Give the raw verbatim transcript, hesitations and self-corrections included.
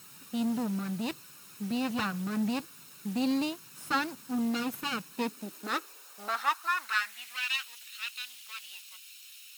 हिंदू मंदिर, बिरला मंदिर, दिल्ली सन् उन्नाइस सय तेत्तीस में महात्मा गांधी द्वारा उद्घाटन गरिएको